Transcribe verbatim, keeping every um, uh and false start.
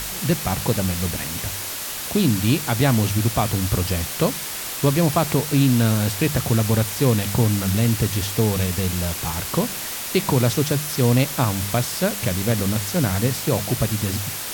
del parco d'Amello Brenta. Quindi abbiamo sviluppato un progetto, lo abbiamo fatto in stretta collaborazione con l'ente gestore del parco e con l'associazione ANFAS, che a livello nazionale si occupa di, des-